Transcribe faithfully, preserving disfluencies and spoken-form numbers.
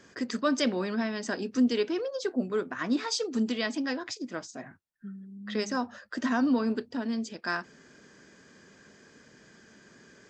그 두 번째 모임을 하면서 이분들이 페미니즘 공부를 많이 하신 분들이라는 생각이 확실히 들었어요. 음. 그래서 그 다음 모임부터는 제가